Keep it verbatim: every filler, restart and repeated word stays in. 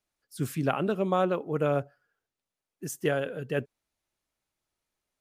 so viele andere Male oder ist der, äh, der